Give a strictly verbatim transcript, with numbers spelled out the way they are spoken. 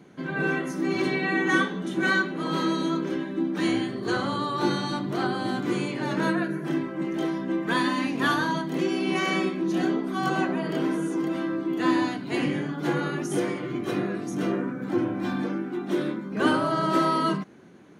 Birds fear not tremble when low above the earth rang out the angel chorus that hailed our Savior's birth. Go,